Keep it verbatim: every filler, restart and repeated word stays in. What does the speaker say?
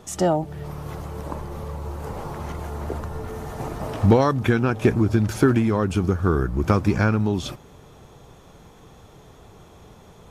Still. Barb cannot get within thirty yards of the herd without the animals